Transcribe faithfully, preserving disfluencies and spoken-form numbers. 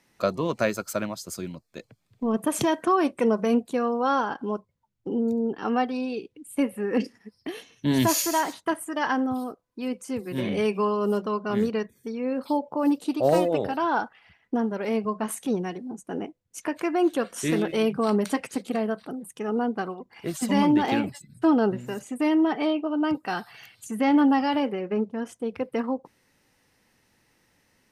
かどう対策されました、そういうのって。もう私は トーイック の勉強はもう、うん、あまりせずひたすらひたすらあの YouTube で英語の動画を見るっていう方向に切り替えてから、うん、なんだろう、英語が好きになりましたね。資格勉強としての英語はめちゃくちゃ嫌いだったんですけど、えー、なんだろう、自然な英語、そうなんですよ、うん、自然な英語をなんか自然な流れで勉強していくって方向